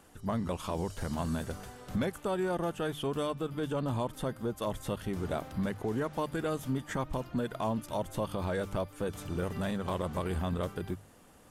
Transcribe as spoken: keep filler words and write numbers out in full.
Ման գլխավոր թեմաները։ Մեկ տարի առաջ այս օրը Ադրբեջանը հարձակվեց Արցախի վրա։ Մեկօրյա պատերազմից շաբաթներ անց Արցախը հայաթափվեց Լեռնային Ղարաբաղի Հանրապետություն։